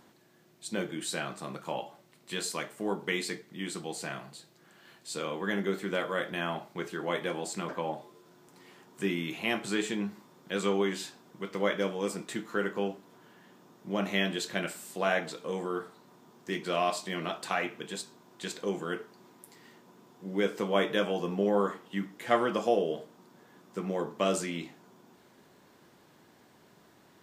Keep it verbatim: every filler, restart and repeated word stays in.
Snow Goose sounds on the call. Just like four basic usable sounds. So we're going to go through that right now with your White Devil snow call. The hand position, as always, with the White Devil isn't too critical. One hand just kind of flags over the exhaust, you know, not tight, but just, just over it. With the White Devil, the more you cover the hole, the more buzzy